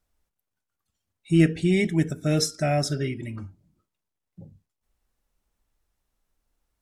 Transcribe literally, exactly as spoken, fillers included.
He appeared with the first stars of evening.